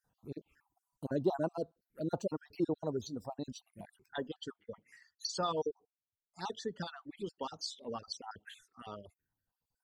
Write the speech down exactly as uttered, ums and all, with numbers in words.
It, and again, I'm not, I'm not trying to make either one of us into financial advisors. I get your point. So actually kind of, we just bought a lot of stocks uh,